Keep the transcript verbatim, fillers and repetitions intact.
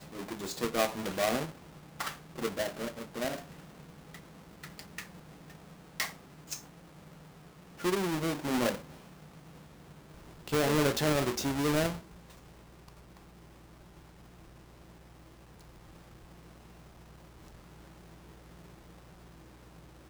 we could just take off from the bottom, put it back up like that. Pretty unique remote. Okay, I'm going to turn on the T V now.